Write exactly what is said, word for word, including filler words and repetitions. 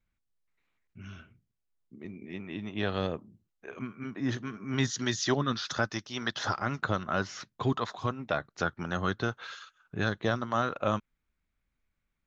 in, in, in ihrer ähm, Miss- Mission und Strategie mit verankern als Code of Conduct, sagt man ja heute ja gerne mal. Ähm,